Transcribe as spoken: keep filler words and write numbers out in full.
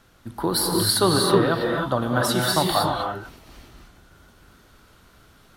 du Causse de Sauveterre dans le Massif central.